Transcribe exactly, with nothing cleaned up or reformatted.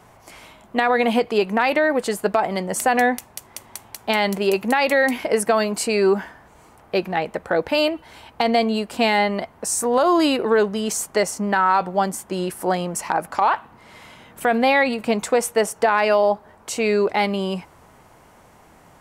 Now we're going to hit the igniter, which is the button in the center, and the igniter is going to ignite the propane, and then you can slowly release this knob once the flames have caught. From there, you can twist this dial to any